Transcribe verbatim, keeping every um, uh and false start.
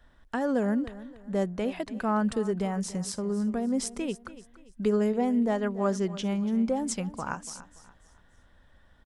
I learned that they had gone to the dancing saloon by mistake, believing that there was a genuine dancing class.